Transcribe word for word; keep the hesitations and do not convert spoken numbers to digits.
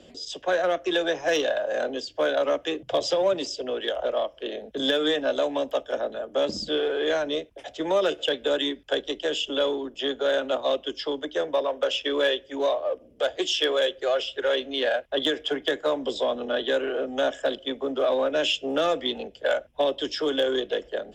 سپاه عراقي لو هيا يعني سپاه عراقي تصواني السنوري عراقي لوينا لو منطقة هنا بس يعني احتمال تشكداري بكيكش لو جيغايا هاتو چو بكن بلان بشيوائي و بهيت شيوائي اشتراي نيه اگر تركيا كان بزانن اگر نا خلقي گندو اوانش نابينن که هاتو چو لوي دكن